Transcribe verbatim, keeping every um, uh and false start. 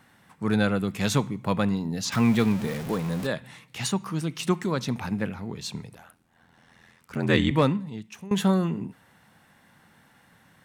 우리나라도 계속 법안이 상정되고 있는데 계속 그것을 기독교가 지금 반대를 하고 있습니다. 그런데 이번 총선